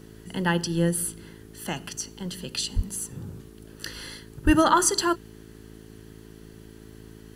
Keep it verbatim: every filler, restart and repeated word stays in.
and ideas, fact and fictions. We will also talk